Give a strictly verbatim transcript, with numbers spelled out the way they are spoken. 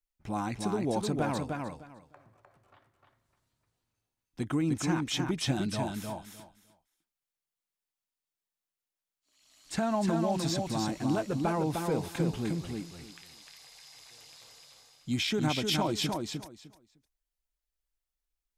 Apply to the water barrel. barrel. The green the tap green should be turned, should be turned off. off. Turn on, Turn the, water on the water supply and let the and barrel, let the barrel fill completely. completely. You should, you have, should a have a choice of